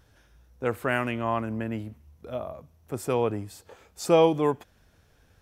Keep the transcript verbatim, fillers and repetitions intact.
they're frowning on in many uh, facilities. So the